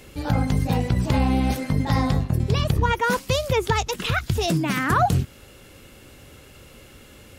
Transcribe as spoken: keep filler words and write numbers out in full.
of September. Let's wag our fingers like the captain now.